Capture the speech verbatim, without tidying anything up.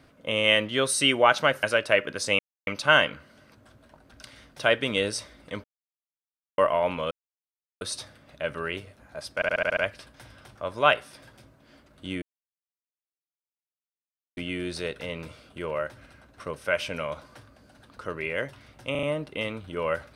And you'll see, watch my as I type at the same time. Typing is important for almost every aspect of life. You use it in your professional career and in your